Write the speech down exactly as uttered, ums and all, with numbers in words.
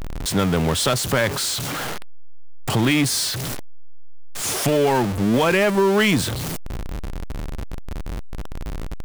None of them were suspects. Police, for whatever reason,